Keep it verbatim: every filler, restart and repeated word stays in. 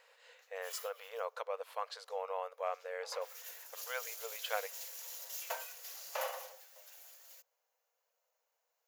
and it's going to be, you know, a couple other functions going on while I'm there. So I'm really, really trying to